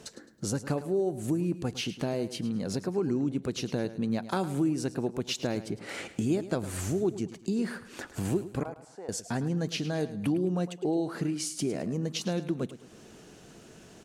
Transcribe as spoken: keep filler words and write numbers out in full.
За кого вы почитаете меня, за кого люди почитают меня, а вы за кого почитаете. И это вводит их в процесс. Они начинают думать о Христе, они начинают думать: